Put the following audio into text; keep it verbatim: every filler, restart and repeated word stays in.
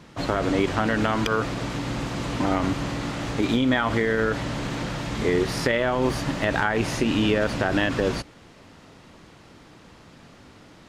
Also have an eight hundred number. Um, the email here is sales at I C E S dot net. That's